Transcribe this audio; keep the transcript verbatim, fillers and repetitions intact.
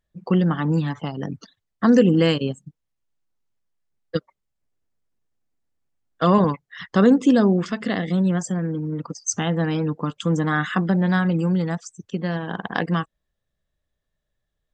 بكل معانيها فعلا. الحمد لله يا ياسمين. اه. طب انتي لو فاكرة اغاني مثلا من اللي كنت بتسمعيها زمان وكرتونز، انا حابة ان انا اعمل يوم لنفسي كده اجمع.